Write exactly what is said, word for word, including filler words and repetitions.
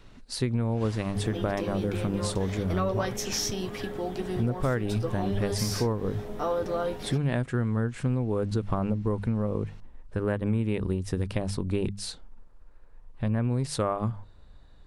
Signal was answered by another from the soldier. And I would like to see people giving and the party to the then homeless. Passing forward. I would like soon after emerged from the woods upon the broken road that led immediately to the castle gates. And Emily saw